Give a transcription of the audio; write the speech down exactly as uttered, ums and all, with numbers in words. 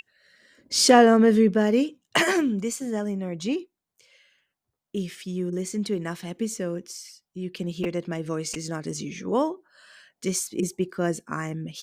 Shalom, everybody. This is Eleanor G. If you listen to enough episodes, you can hear that my voice is not as usual. This is because I'm